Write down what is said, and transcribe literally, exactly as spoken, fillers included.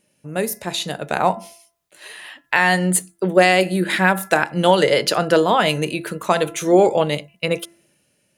most passionate about, and where you have that knowledge underlying that you can kind of draw on it in a